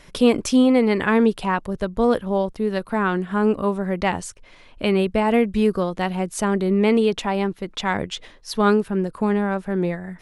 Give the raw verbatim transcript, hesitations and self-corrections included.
canteen and an army cap with a bullet hole through the crown hung over her desk, and a battered bugle that had sounded many a triumphant charge swung from the corner of her mirror.